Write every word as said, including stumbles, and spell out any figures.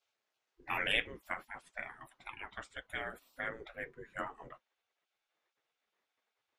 Daneben verfasste er auch Theaterstücke, Filmdrehbücher und